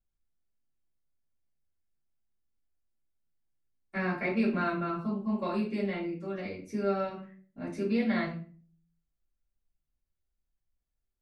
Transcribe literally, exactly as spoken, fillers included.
À, cái việc mà mà không không có ưu tiên này thì tôi lại chưa ờ, chưa biết này.